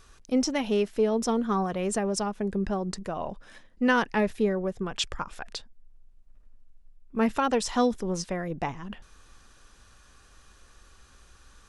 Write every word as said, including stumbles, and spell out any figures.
Into the hayfields on holidays I was often compelled to go, not, I fear, with much profit. My father's health was very bad.